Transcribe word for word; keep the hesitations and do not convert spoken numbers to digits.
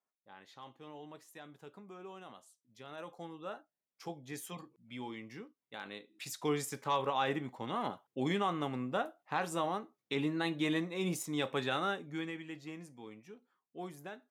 Yani şampiyon olmak isteyen bir takım böyle oynamaz. Caner o konuda çok cesur bir oyuncu. Yani psikolojisi, tavrı ayrı bir konu ama oyun anlamında her zaman elinden gelenin en iyisini yapacağına güvenebileceğiniz bir oyuncu. O yüzden